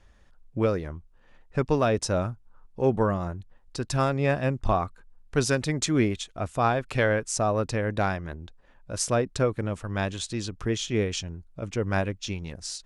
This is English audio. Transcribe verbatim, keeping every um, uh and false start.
William, Hippolyta, Oberon, Titania, and Puck, presenting to each a five-carat solitaire diamond, a slight token of Her Majesty's appreciation of dramatic genius.